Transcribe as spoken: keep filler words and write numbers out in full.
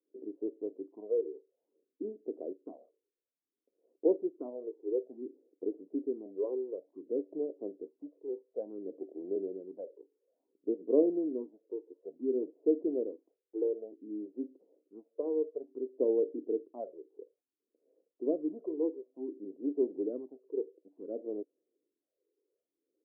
присъстват откровение. И така и става. После ставаме свидетели пред очите на Йоан на чудесна, фантастична сцена на поклонение на небето. Безбройно множество се събира от всеки народ, племе и език, застава пред престола и пред Агнеца. Това велико множество излиза от голямата скръб и се радва на